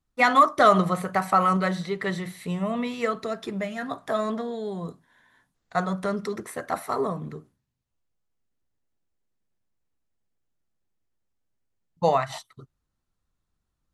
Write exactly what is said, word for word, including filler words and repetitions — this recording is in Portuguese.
E anotando, você tá falando as dicas de filme e eu tô aqui bem anotando, anotando tudo que você tá falando. Gosto.